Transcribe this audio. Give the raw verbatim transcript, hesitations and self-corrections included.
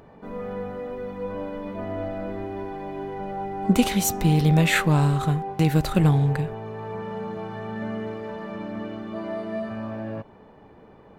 Décrispez les mâchoires et votre langue.